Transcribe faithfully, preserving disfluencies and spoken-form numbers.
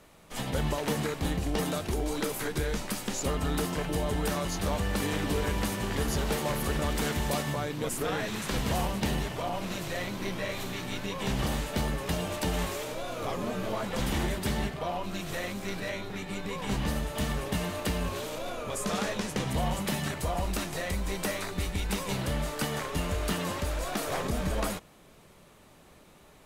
Remember when you dig hole and hole you for dead. Certain little boy we all stop deal with. Them say them a friend and them bad mind your friend. My style is the bomb, the bomb, the dang, the dang, diggy diggy. A room boy no play with the bomb, the dang, the dang, diggy diggy. My style is the bomb, the bomb, the dang, the dang, diggy diggy. A room boy.